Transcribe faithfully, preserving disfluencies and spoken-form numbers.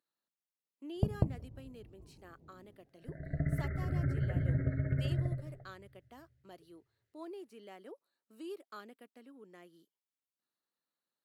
నీరా నదిపై నిర్మించిన ఆనకట్టలు సతారా జిల్లాలో దేఓఘర్ ఆనకట్ట మరియు పునే జిల్లాలో వీర్ ఆనకట్టలు ఉన్నాయి.